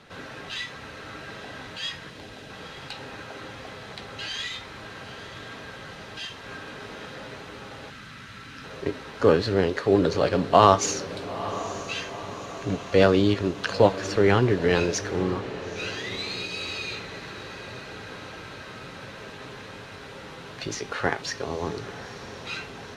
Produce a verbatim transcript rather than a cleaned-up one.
It goes around corners like a bus. You can barely even clock three hundred around this corner. Piece of crap, Skyline.